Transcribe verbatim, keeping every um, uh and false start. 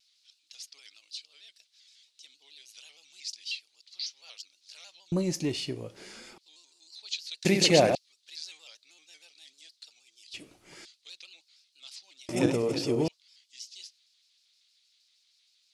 достойного человека, тем более здравомыслящего. Вот уж важно, здравомыслящего. Хочется кричать, призывать, но, наверное, некому и нечему. Поэтому на фоне этого всего